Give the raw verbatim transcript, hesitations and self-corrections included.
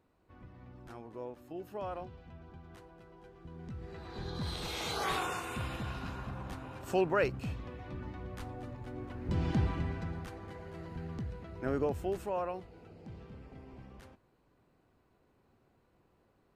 Now we'll go full throttle. Full brake. Now we go full throttle.